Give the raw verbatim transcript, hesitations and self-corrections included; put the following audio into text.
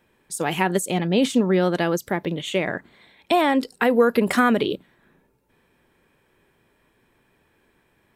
So I have this animation reel that I was prepping to share. And I work in comedy.